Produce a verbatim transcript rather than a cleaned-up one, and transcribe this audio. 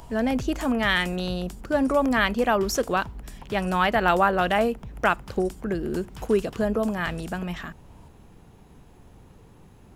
แล้วในที่ทำงานมีเพื่อนร่วมงานที่เรารู้สึกว่าอย่างน้อยแต่ละวันเราได้ปรับทุกข์หรือคุยกับเพื่อนร่วมงานมีบ้างไหมคะ